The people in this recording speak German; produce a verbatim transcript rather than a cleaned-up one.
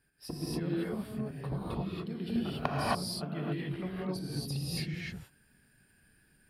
Sie dürfen kontinuierlich an die Handlung des Medizinischen